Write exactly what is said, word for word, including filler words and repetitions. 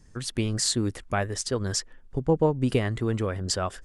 Being soothed by the stillness, Popopo began to enjoy himself.